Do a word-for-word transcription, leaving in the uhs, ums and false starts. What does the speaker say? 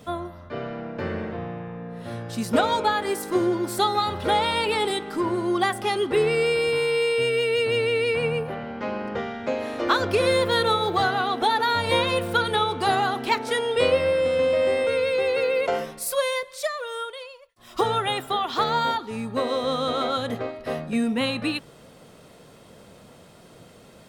She's nobody's fool, so I'm playing it cool as can be. I'll give it a whirl, but I ain't for no girl catching me. Switcheroonie, hooray for Hollywood. You may be